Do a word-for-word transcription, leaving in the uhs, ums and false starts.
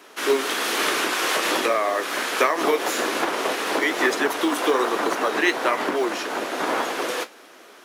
Тут, так, там вот, видите, если в ту сторону посмотреть, там больше.